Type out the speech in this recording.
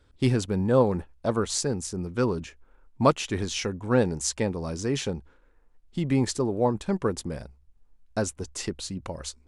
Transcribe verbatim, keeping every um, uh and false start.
He has been known ever since in the village, much to his chagrin and scandalization, he being still a warm temperance man, as the tipsy parson.